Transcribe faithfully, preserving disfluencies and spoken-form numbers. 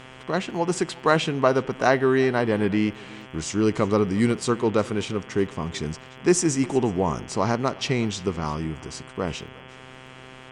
expression? Well, this expression by the Pythagorean identity, which really comes out of the unit circle definition of trig functions, this is equal to one, so I have not changed the value of this expression.